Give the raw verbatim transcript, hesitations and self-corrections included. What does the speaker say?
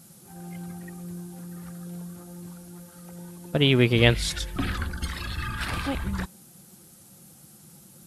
What are you weak against? Lightning.